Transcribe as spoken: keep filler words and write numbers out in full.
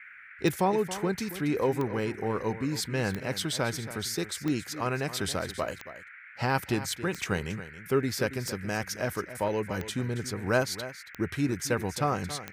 It followed twenty-three overweight or obese men exercising for six weeks on an exercise bike. Half did sprint training, thirty seconds of max effort followed by two minutes of rest, repeated several times,